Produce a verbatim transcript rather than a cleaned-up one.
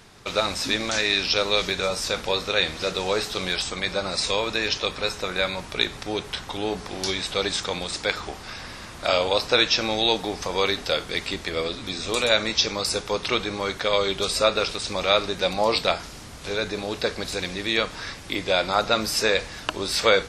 Dobar dan svima i želeo bih da vas sve pozdravim. Zadovoljstvo mi je što smo mi danas ovde i što predstavljamo prvi put klub u istorijskom uspehu. Ostavit ćemo ulogu favorita ekipi Vizure, a mi ćemo se potrudimo i kao i do sada što smo radili da možda priredimo utakmicu zanimljivijom i da nadam se uz svoje